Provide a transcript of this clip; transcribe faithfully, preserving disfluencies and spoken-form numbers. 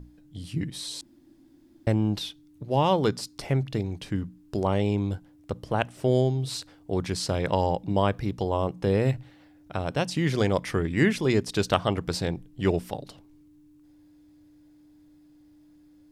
use. And while it's tempting to blame the platforms or just say, oh, my people aren't there, uh, that's usually not true. Usually it's just one hundred percent your fault.